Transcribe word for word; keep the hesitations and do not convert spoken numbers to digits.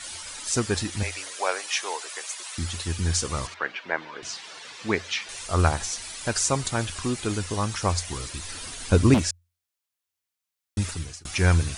so that it may be well insured against the fugitiveness of our French memories, which, alas, have sometimes proved a little untrustworthy, at least in the infamous of Germany.